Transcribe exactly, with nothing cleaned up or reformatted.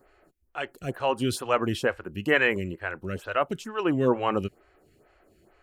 I, I called you a celebrity chef at the beginning and you kind of brushed that up, but you really were one of the